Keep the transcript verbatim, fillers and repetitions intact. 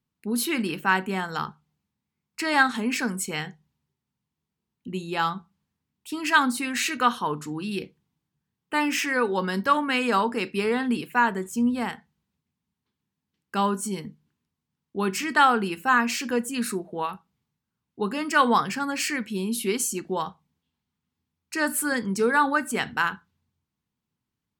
不去理发店了，这样很省钱。李阳，听上去是个好主意，但是我们都没有给别人理发的经验。高进，我知道理发是个技术活，我跟着网上的视频学习过，这次你就让我剪吧。